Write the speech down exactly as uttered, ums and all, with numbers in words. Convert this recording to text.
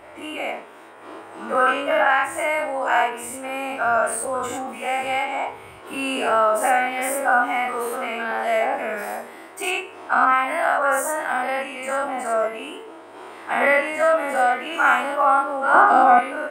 ठीक है। During the class है वो आईबीसी में इसको छूट दिया गया है कि सेवन ईयर से कम है तो उसको नहीं माना जाएगा। ठीक, minor a person under the age of majority, under the age of majority minor कौन होगा?